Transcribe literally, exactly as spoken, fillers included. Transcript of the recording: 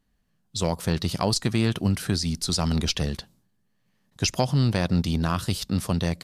sorgfältig ausgewählt und für Sie zusammengestellt. Gesprochen werden die Nachrichten von der